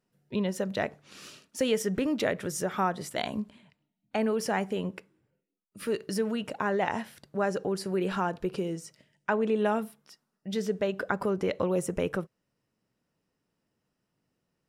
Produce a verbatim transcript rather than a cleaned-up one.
you know, subject. So yes, being judged was the hardest thing. And also I think for the week I left was also really hard because I really loved just a bake. I called it always a bake-off.